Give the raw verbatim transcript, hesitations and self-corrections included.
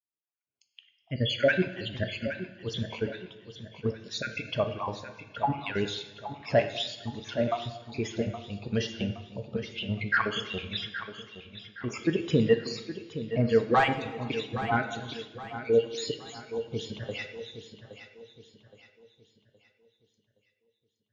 An Australian presentation was included with the subject title Commentaries, Tapes and Defence, Testing and Commissioning of British Energy Platforms. With good attendance and a range of question and answers for six presentations.